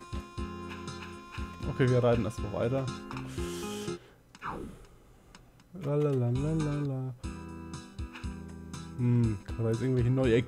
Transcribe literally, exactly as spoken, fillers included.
Okay, wir reiten erstmal weiter. Lalalala. Hm, kann man jetzt irgendwelche neue